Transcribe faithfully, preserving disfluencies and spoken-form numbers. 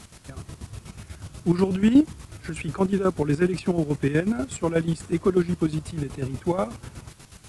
Aujourd'hui, je suis candidat pour les élections européennes sur la liste Écologie Positive et Territoires